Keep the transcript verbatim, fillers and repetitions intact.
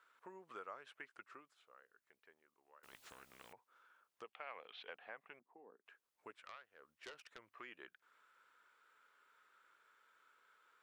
Prove that I speak the truth, sire, continued the wily cardinal. The palace at Hampton Court, which I have just completed,